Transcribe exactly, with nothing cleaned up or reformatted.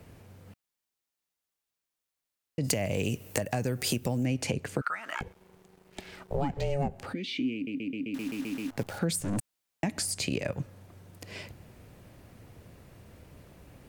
today that other people may take for granted? What do you appreciate the person next to you?